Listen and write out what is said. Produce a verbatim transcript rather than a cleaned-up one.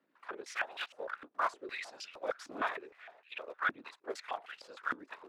kind of signing up for press releases on the website, and you know they'll probably do these press conferences where everything will